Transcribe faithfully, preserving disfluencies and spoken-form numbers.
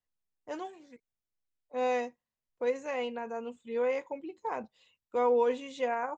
Eu não vi. É, pois é, e nadar no frio aí é complicado. Igual hoje já